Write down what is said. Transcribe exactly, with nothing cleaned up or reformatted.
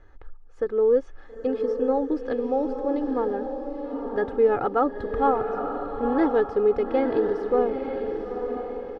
said Louis, in his noblest and most winning manner, "that we are about to part, never to meet again in this world."